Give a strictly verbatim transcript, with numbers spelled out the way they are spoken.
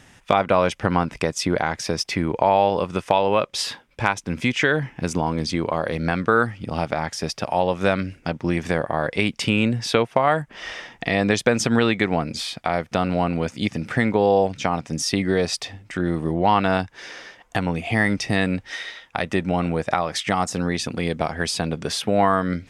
five dollars per month gets you access to all of the follow-ups, past and future. As long as you are a member, you'll have access to all of them. I believe there are eighteen so far, and there's been some really good ones. I've done one with Ethan Pringle, Jonathan Siegrist, Drew Ruwana, Emily Harrington. I did one with Alex Johnson recently about her Send of the Swarm,